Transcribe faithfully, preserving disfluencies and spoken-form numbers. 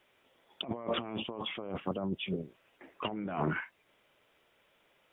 about time starts for, for them to calm down.